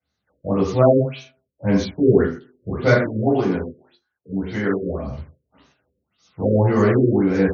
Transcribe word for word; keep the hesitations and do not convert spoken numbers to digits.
of the flesh and spirit, perfecting holiness in the fear of God. For all who are able, we